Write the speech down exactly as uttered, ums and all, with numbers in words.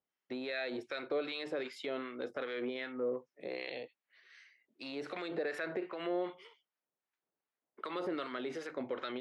día y están todo el día en esa adicción de estar bebiendo. Eh, y es como interesante cómo, cómo se normaliza ese comportamiento